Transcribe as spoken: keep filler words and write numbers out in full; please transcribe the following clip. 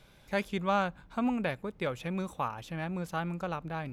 แค่คิดว่าถ้ามึงแดกก๋วยเตี๋ยวใช้มือขวาใช่ไหมมือซ้ายมึงก็รับได้